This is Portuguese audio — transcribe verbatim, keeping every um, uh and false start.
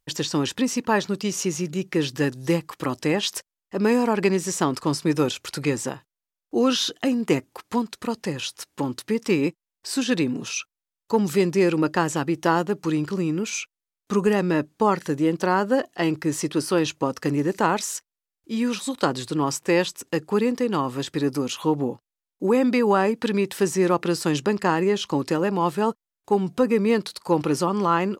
Estas são as principais notícias e dicas da DECO Proteste, a maior organização de consumidores portuguesa. Hoje, em deco ponto proteste ponto pt, sugerimos como vender uma casa habitada por inquilinos, programa Porta de Entrada, em que situações pode candidatar-se, e os resultados do nosso teste a quarenta e nove aspiradores robô. O M B W A Y permite fazer operações bancárias com o telemóvel, como pagamento de compras online